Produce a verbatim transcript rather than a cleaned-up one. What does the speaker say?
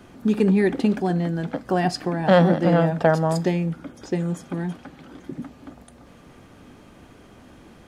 You can hear it tinkling in the glass carafe, mm-hmm, or the mm-hmm, uh, thermal. Stained, stainless carafe.